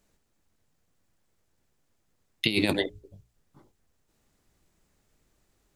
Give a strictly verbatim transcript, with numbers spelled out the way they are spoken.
ठीक है भाई।